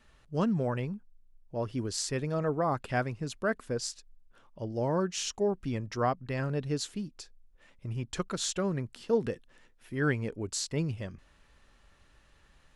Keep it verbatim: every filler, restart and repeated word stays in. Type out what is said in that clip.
One morning, while he was sitting on a rock having his breakfast, a large scorpion dropped down at his feet, and he took a stone and killed it, fearing it would sting him.